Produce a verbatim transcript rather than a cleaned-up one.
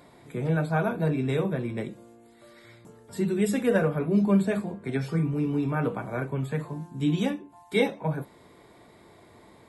que es en la sala Galileo Galilei. Si tuviese que daros algún consejo, que yo soy muy muy malo para dar consejos, diría que os